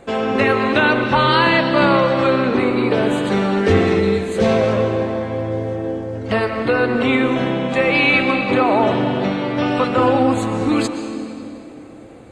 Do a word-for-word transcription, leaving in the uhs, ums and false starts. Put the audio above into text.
Then the piper will lead us to reason, and a new day will dawn for those who